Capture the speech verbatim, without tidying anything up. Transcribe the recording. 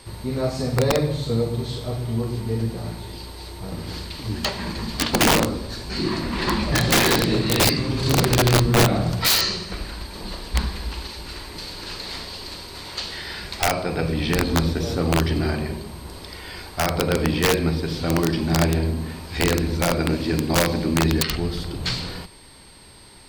e na Assembleia dos Santos a tua fidelidade. Ata da vigésima sessão ordinária. Ata da vigésima sessão ordinária, realizada no dia nove do mês de agosto